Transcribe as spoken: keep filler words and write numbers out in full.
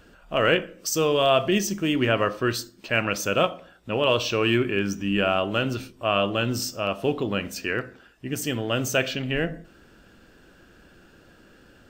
All right, so uh, basically we have our first camera set up. Now what I'll show you is the uh, lens, uh, lens uh, focal lengths here. You can see in the lens section here,